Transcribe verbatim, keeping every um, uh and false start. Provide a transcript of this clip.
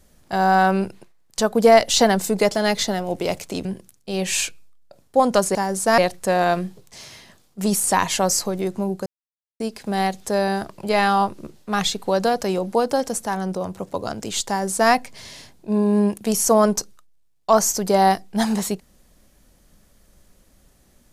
csak ugye se nem függetlenek, se nem objektív. És pont azért visszás az, hogy ők magukat teszik, mert ugye a másik oldalt, a jobb oldalt, azt állandóan propagandistázzák, viszont azt ugye nem veszik